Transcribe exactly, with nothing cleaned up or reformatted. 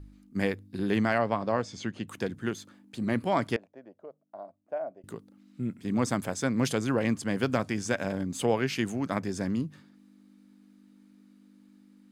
Mais les meilleurs vendeurs, c'est ceux qui écoutaient le plus. Puis même pas en qualité d'écoute, en temps d'écoute. Mm. Puis moi, ça me fascine. Moi, je te dis, Ryan, tu m'invites dans tes, euh, une soirée chez vous, dans tes amis.